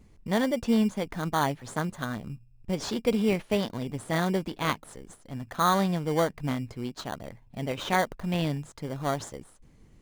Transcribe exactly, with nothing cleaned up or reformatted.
None of the teams had come by for some time, but she could hear faintly the sound of the axes and the calling of the workmen to each other and their sharp commands to the horses.